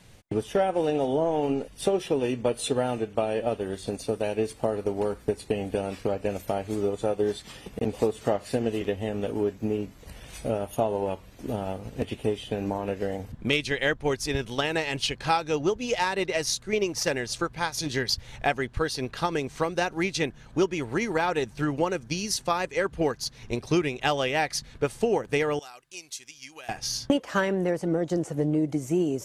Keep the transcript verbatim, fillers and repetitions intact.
He was traveling alone socially, but surrounded by others, and so that is part of the work that's being done to identify who those others in close proximity to him that would need uh, follow-up uh, education and monitoring. Major airports in Atlanta and Chicago will be added as screening centers for passengers. Every person coming from that region will be rerouted through one of these five airports, including L A X, before they are allowed into the U S Anytime there's emergence of a new disease,